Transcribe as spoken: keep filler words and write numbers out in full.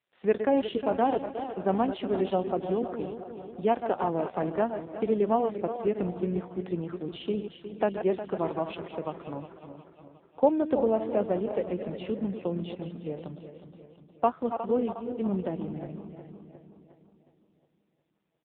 Сверкающий подарок заманчиво лежал под елкой, ярко-алая фольга переливалась под светом зимних утренних лучей, так дерзко ворвавшихся в окно. Комната была вся залита этим чудным солнечным светом. Пахло хвоей и мандаринами.